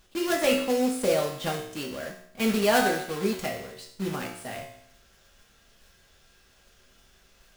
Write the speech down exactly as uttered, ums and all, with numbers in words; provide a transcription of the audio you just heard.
He was a wholesale junk dealer, and the others were retailers, you might say.